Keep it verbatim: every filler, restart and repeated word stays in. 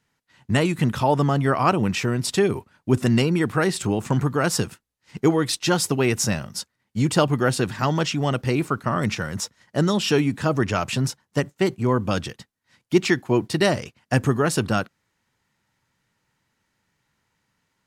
Now you can call them on your auto insurance too with the Name Your Price tool from Progressive. It works just the way it sounds. You tell Progressive how much you want to pay for car insurance, and they'll show you coverage options that fit your budget. Get your quote today at progressive dot com.